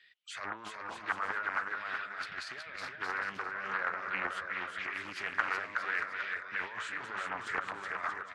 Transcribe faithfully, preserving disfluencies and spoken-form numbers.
Saludos, saludos de manera, de manera, de manera especial a los que ven de los que dicen de negocios de la nuestra